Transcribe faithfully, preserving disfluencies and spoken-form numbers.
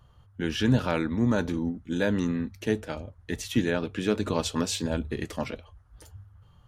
Le général Mouhamadou Lamine Keïta est titulaire de plusieurs décorations nationales et étrangères.